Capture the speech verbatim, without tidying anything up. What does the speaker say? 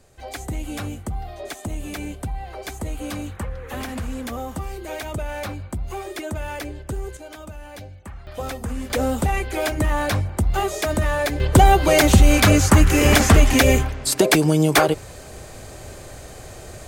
Sticky, sticky, sticky. I need more. Wind down your body, hold your body, do to nobody. What we do? Like a naughty, oh so naughty. Love when she gets sticky, sticky. Sticky when your body.